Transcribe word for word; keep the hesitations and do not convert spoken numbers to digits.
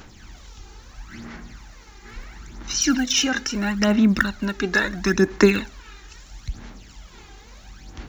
Всюду черти, надави, брат, на педаль ДДТ.